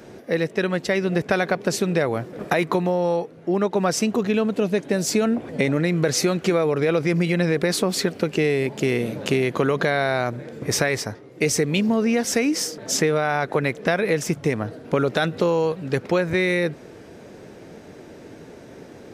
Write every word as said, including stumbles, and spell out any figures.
el estero Mechay, donde está la captación de agua. Hay como uno coma cinco kilómetros de extensión en una inversión que va a bordear los diez millones de pesos, ¿cierto?, que, que, que coloca SAESA. Ese mismo día seis se va a conectar el sistema. Por lo tanto, después de